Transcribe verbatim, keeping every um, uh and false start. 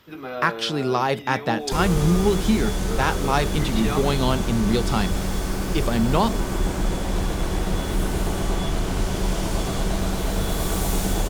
actually live at that time, you will hear that live interview going on in real time. If I'm not